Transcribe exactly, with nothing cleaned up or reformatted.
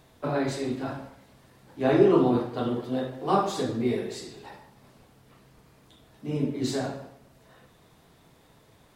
Vähäisiltä ja ilmoittanut ne lapsenmielisille. Niin, Isä,